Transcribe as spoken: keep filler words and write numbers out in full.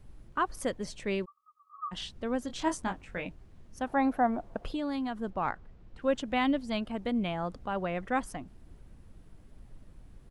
Opposite this tree, there was a chestnut tree, suffering from a peeling of the bark, to which a band of zinc had been nailed by way of dressing.